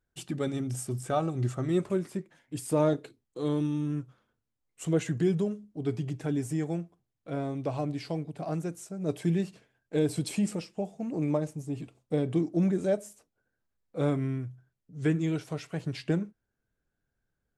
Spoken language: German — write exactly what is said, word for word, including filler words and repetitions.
Ich übernehme das Soziale und die Familienpolitik. Ich sage ähm, zum Beispiel Bildung oder Digitalisierung. Ähm, da haben die schon gute Ansätze. Natürlich, äh, es wird viel versprochen und meistens nicht äh, du- umgesetzt. Ähm, wenn ihre Versprechen stimmen.